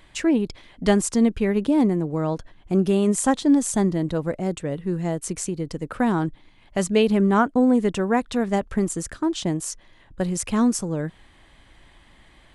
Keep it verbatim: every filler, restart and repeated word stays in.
retreat, Dunstan appeared again in the world and gained such an ascendant over Edred, who had succeeded to the crown, as made him not only the director of that prince's conscience, but his counselor,